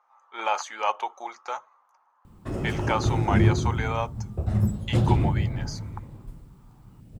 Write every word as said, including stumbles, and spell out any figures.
La ciudad oculta, el caso María Soledad y Comodines.